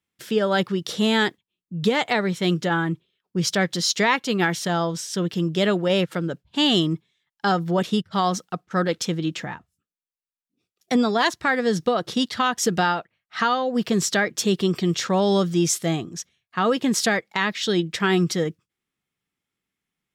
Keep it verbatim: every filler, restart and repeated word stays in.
feel like we can't get everything done, we start distracting ourselves so we can get away from the pain of what he calls a productivity trap. In the last part of his book, he talks about how we can start taking control of these things, how we can start actually trying to